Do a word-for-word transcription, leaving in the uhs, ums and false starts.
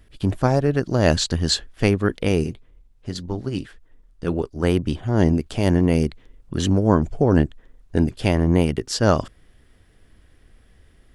He confided at last to his favorite aide his belief that what lay behind the cannonade was more important than the cannonade itself.